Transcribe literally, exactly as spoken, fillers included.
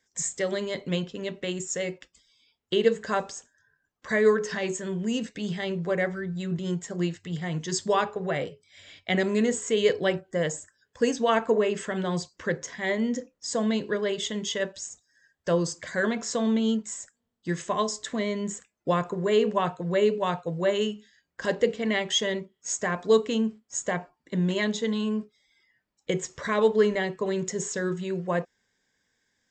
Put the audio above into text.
distilling it, making it basic. Eight of Cups, prioritize and leave behind whatever you need to leave behind. Just walk away. And I'm going to say it like this. Please walk away from those pretend soulmate relationships, those karmic soulmates, your false twins. Walk away, walk away, walk away. Cut the connection. Stop looking. Stop imagining. It's probably not going to serve you what